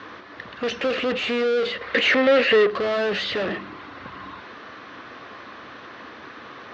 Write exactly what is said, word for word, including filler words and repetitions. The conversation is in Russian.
А что случилось? Почему заикаешься?